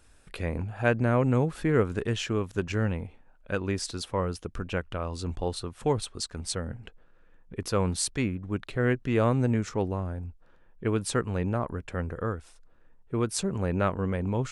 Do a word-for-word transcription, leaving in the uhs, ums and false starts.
Kane had now no fear of the issue of the journey, at least as far as the projectile's impulsive force was concerned. Its own speed would carry it beyond the neutral line. It would certainly not return to Earth. It would certainly not remain motionless.